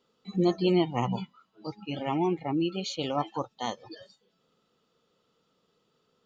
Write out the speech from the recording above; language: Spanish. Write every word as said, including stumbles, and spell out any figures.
No tiene rabo, porque Ramón Ramírez se lo ha cortado.